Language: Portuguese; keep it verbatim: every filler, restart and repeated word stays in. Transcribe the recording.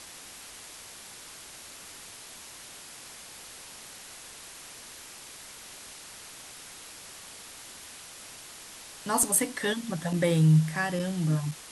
Nossa, você canta também. Caramba.